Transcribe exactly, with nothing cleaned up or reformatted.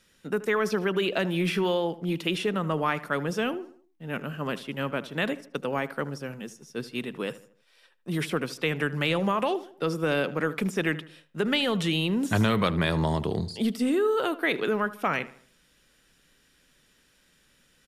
that there was a really unusual mutation on the Y chromosome. I don't know how much you know about genetics, but the Y chromosome is associated with your sort of standard male model. Those are the what are considered the male genes. I know about male models. You do? Oh, great. Well, then we're fine.